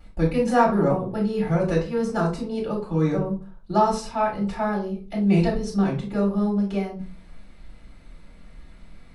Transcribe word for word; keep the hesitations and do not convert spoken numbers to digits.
But Genzaburo, when he heard that he was not to meet O Koyo, lost heart entirely and made up his mind to go home again.